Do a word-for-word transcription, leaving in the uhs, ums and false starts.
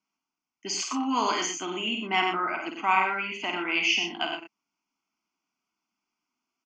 The school is the lead member of the Priory Federation of